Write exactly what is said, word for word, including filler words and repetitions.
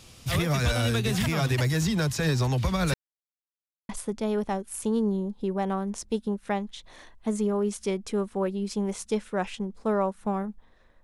Écrire, ah ouais, à, écrire à des magazines, hein, tu sais, ils en ont pas mal. Passed the day without seeing you, he went on, speaking French, as he always did to avoid using the stiff Russian plural form.